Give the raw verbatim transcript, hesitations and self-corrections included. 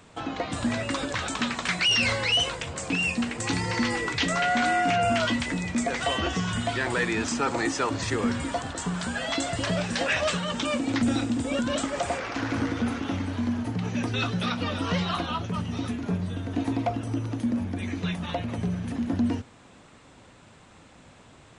This young lady is suddenly self-assured.